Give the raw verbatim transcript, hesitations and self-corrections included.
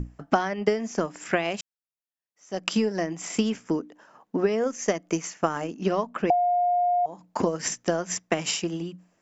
abundance of fresh, succulent seafood will satisfy your craving for coastal specialty